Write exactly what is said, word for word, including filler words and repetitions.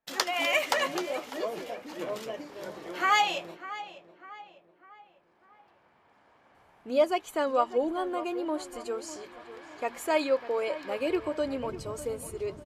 はい。宮崎さんは砲丸投げにも出場し、ひゃくさいを超え投げることにも挑戦する